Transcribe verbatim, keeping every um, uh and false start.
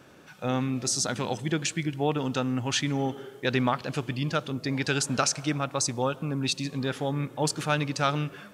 ähm, dass das einfach auch wiedergespiegelt wurde und dann Hoshino ja den Markt einfach bedient hat und den Gitarristen das gegeben hat, was sie wollten, nämlich die in der Form ausgefallene Gitarren